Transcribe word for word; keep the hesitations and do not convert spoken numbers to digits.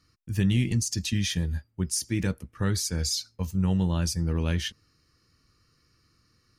The new institution would speed up the process of normalizing the relation.